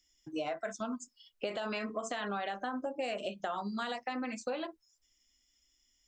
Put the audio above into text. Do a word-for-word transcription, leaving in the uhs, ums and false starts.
cantidad de personas que también, o sea, no era tanto que estaban mal acá en Venezuela,